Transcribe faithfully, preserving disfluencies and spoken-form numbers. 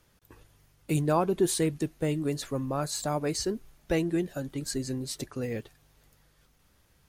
In order to save the penguins from mass starvation, penguin hunting season is declared.